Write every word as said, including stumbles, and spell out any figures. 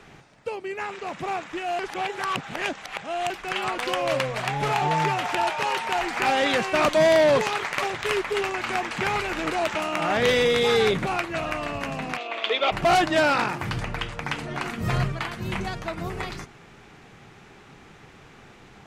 Dominando Francia con setenta y ocho. Francia setenta y seis. Ahí estamos. Cuarto título de campeones de Europa. Ahí. ¡Viva España! ¡Viva España! Como una